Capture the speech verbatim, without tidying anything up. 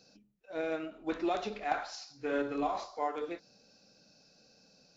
um, with Logic Apps, the, the last part of it,